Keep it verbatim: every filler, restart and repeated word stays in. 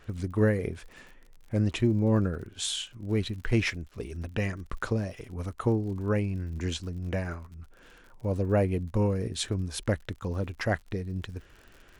of the grave, and the two mourners waited patiently in the damp clay, with a cold rain drizzling down, while the ragged boys whom the spectacle had attracted into the